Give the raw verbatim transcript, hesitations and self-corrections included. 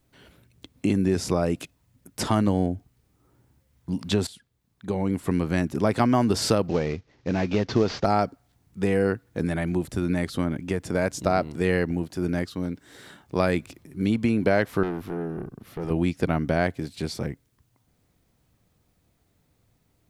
in this like tunnel, just going from event. Like I'm on the subway and I get to a stop there and then I move to the next one. I get to that stop mm-hmm. there, move to the next one. Like me being back for, for, for the week that I'm back is just like